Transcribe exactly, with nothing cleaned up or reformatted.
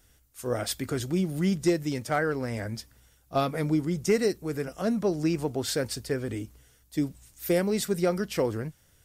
for us because we redid the entire land, um, and we redid it with an unbelievable sensitivity to families with younger children,